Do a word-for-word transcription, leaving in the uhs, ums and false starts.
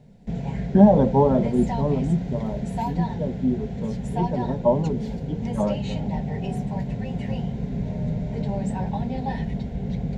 ühele poolele võiks olla mitmevaheline, mitte kiirustav, teisele väga oluline tippa. The doors are on your left.